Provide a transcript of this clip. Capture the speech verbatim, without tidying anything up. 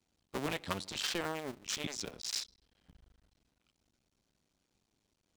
But when it comes to sharing Jesus,